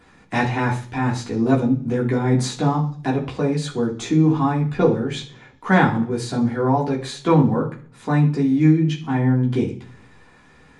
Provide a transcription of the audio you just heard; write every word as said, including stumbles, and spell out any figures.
At half past eleven, their guide stopped at a place where two high pillars, crowned with some heraldic stonework, flanked a huge iron gate.